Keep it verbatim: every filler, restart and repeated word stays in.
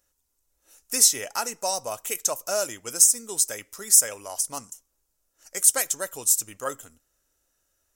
This year, Alibaba kicked off early with a Singles Day pre-sale last month. Expect records to be broken.